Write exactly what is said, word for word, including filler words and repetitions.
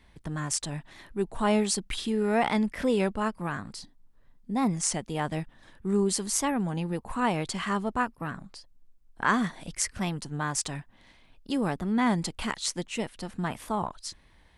"The master requires a pure and clear background." "Then," said the other, "rules of ceremony require to have a background." "Ah," exclaimed the master, "you are the man to catch the drift of my thought."